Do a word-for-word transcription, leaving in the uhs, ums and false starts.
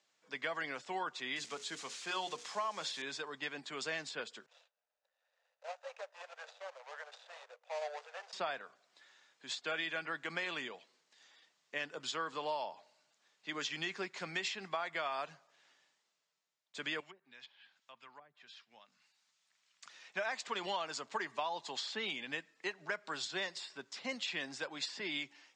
the governing authorities, but to fulfill the promises that were given to his ancestors. And I think at the end of this sermon, we're going to see that Paul was an insider who studied under Gamaliel and observed the law. He was uniquely commissioned by God to be a witness of the righteous one. Now, Acts twenty-one is a pretty volatile scene, and it, it represents the tensions that we see